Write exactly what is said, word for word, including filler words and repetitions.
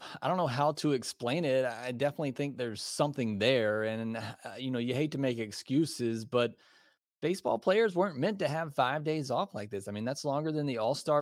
I don't know how to explain it. I definitely think there's something there. And, uh, you know, you hate to make excuses, but baseball players weren't meant to have five days off like this. I mean, that's longer than the All-Star